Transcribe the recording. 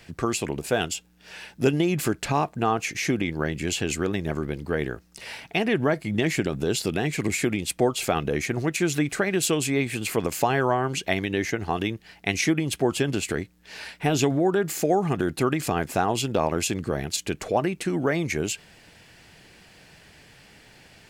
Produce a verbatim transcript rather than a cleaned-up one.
personal defense, the need for top-notch shooting ranges has really never been greater. And in recognition of this, the National Shooting Sports Foundation, which is the trade associations for the firearms, ammunition, hunting, and shooting sports industry, has awarded four hundred thirty-five thousand dollars in grants to twenty-two ranges